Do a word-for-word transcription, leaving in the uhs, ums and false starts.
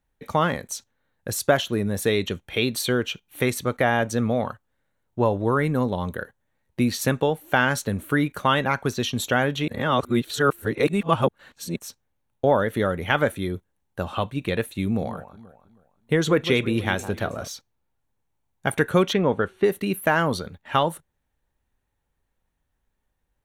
clients, especially in this age of paid search, Facebook ads, and more. Well, worry no longer. These simple, fast, and free client acquisition strategies, or if you already have a few, they'll help you get a few more. Here's what J B has to tell us. After coaching over fifty thousand health,